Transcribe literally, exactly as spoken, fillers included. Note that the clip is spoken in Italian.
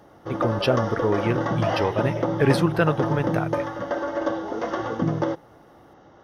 E con Jan Breuer il giovane risultano documentate.